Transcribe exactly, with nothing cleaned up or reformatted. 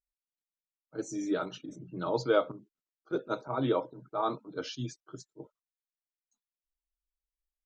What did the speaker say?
Als sie sie anschließend hinauswerfen, tritt Natalie auf den Plan und erschießt Christoph.